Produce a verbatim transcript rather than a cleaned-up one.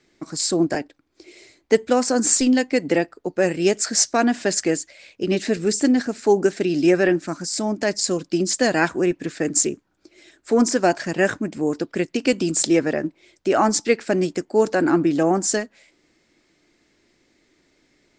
gesondheid. Dit plaas aansienlike druk op 'n reeds gespanne fiskus en het verwoestende gevolge vir die lewering van gesondheidsorgdienste reg oor die provinsie. Fondse wat gerig moet word op kritieke dienslewering, die aanspreek van die tekort aan ambulanse,